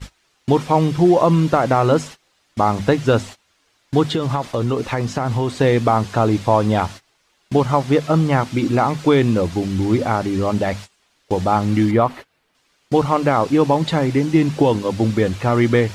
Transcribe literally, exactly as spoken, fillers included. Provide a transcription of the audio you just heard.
một phòng thu âm tại Dallas, bang Texas, một trường học ở nội thành San Jose, bang California, một học viện âm nhạc bị lãng quên ở vùng núi Adirondack của bang New York, một hòn đảo yêu bóng chày đến điên cuồng ở vùng biển Caribe,